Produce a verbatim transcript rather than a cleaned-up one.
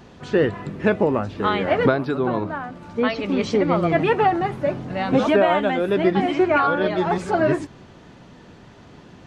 Şey, hep olan şey. Aynen. Yani. Evet, bence de onu alalım. Değişik bir yeşili mi alalım? Ya bir beğenmezsek? İşte aynen öyle bir öyle bir